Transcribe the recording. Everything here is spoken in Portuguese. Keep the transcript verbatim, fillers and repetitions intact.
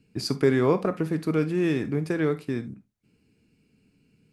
e superior para a prefeitura de, do interior aqui.